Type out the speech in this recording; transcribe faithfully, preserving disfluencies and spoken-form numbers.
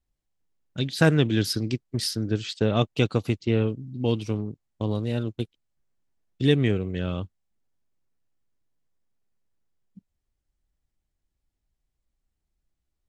Ay, sen ne bilirsin, gitmişsindir işte Akyaka, Fethiye, Bodrum falan, yani pek bilemiyorum ya.